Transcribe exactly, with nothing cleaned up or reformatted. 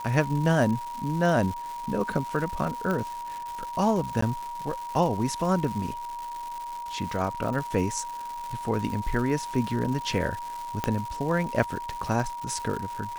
I have none, none, no comfort upon earth, for all of them were always fond of me." She dropped on her face before the imperious figure in the chair, with an imploring effort to clasp the skirt of her